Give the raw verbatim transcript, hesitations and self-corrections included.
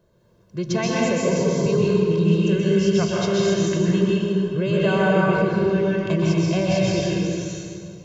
The Chinese has also built military structures including radar, equipment, and airstrips.